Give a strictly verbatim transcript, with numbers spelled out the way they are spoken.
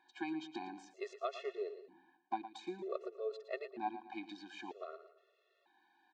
Strange Dance is ushered in by two of the most enigmatic pages of Chopin.